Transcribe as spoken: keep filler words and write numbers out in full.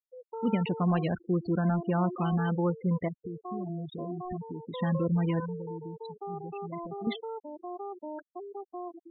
Ugyancsak a Magyar Kultúra Napja alkalmából tüntették ki a Mézsei Petőfi Sándor Magyar Művelődési Egyesületet is.